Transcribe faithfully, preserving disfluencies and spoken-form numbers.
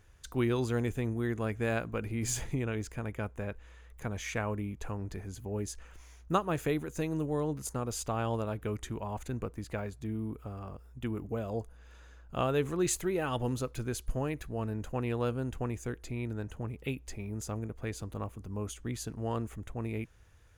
squeals or anything weird like that, but he's, you know, he's kind of got that kind of shouty tone to his voice. Not my favorite thing in the world. It's not a style that I go to often, but these guys do uh, do it well. Uh, they've released three albums up to this point, one in twenty eleven, twenty thirteen, and then twenty eighteen, so I'm going to play something off of the most recent one from twenty eighteen.